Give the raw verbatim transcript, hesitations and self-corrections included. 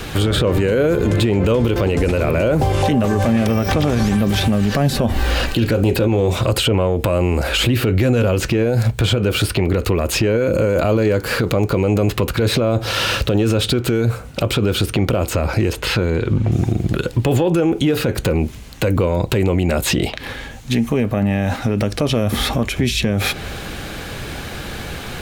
W Rzeszowie. Dzień dobry, panie generale. Dzień dobry, panie redaktorze. Dzień dobry, szanowni państwo. Kilka dni temu otrzymał pan szlify generalskie. Przede wszystkim gratulacje, ale jak pan komendant podkreśla, to nie zaszczyty, a przede wszystkim praca jest powodem i efektem tego, tej nominacji. Dziękuję, panie redaktorze. Oczywiście